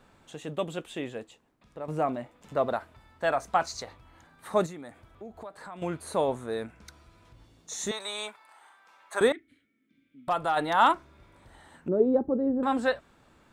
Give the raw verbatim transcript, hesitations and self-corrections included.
Muszę się dobrze przyjrzeć. Sprawdzamy. Dobra, teraz patrzcie. Wchodzimy. Układ hamulcowy, czyli tryb badania. No i ja podejrzewam, że